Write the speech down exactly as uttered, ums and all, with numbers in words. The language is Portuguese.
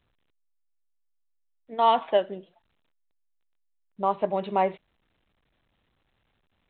Nossa, nossa, é bom demais.